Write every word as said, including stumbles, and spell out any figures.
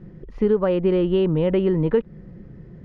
சிறு வயதிலேயே மேடையில் நிகழ்ச்சி